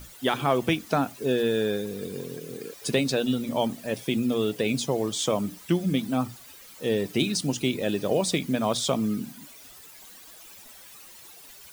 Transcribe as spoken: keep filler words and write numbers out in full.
Jeg har jo bedt dig øh, til dagens anledning om at finde noget dancehall, som du mener øh, dels måske er lidt overset, men også som